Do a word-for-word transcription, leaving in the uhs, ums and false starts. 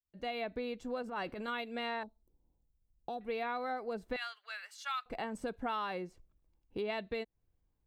The day at beach was like a nightmare. Every hour was filled with shock and surprise. He had been